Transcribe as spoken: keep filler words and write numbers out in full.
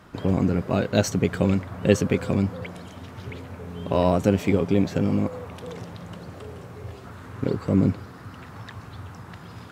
Hold on to the boat. That's the big common. There's the big common. Oh, I don't know if you got a glimpse then or not. Little common.